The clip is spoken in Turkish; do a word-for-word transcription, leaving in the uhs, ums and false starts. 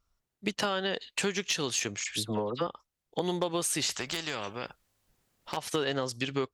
Bir tane çocuk çalışıyormuş bizim orada. Onun babası işte geliyor abi. Haftada en az bir böyle